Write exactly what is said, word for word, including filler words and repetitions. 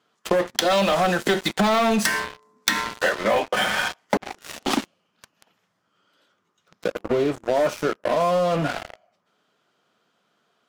torque down to one hundred fifty pounds. There we go. Put that wave washer on.